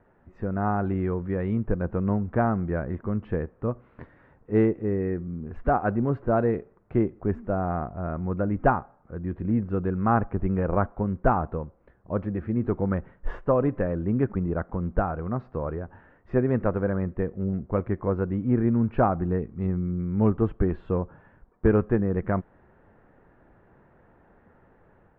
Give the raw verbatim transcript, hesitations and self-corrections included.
tradizionali o via internet non cambia il concetto, e eh, sta a dimostrare che questa uh, modalità di utilizzo del marketing raccontato, oggi definito come storytelling, quindi raccontare una storia, sia diventato veramente un qualche cosa di irrinunciabile eh, molto spesso per ottenere campagne.